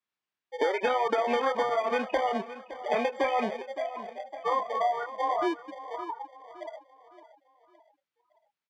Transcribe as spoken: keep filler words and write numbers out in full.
There we go, down the river, out in front, in the front.